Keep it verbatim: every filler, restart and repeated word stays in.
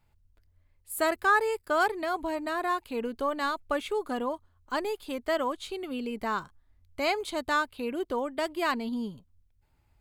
સરકારે કર ન ભરનારા ખેડૂતોના પશુઘરો અને ખેતરો છીનવી લીધા, તેમ છતાં ખેડૂતો ડગ્યા નહીં.